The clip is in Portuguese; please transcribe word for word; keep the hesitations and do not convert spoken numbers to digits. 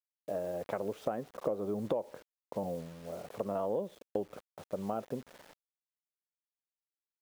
uh, Carlos Sainz, por causa de um toque com uh, Fernando Alonso, outro Aston Martin.